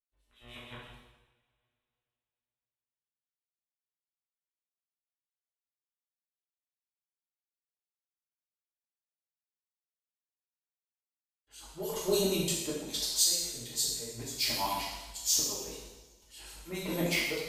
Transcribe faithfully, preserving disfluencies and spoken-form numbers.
What we need to do is to take and dissipate this charge slowly. We need to make sure that